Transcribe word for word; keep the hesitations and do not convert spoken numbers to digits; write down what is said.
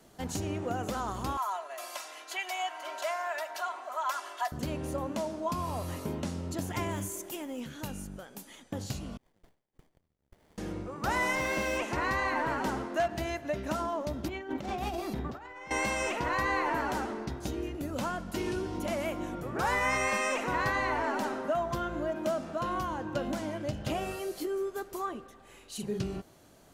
And she was a harlot. She lived in Jericho, her digs on the wall. Just ask any husband. She Rahab, the biblical beauty. Rahab, she knew her duty. Rahab, the one with the bod. But when it came to the point, she believed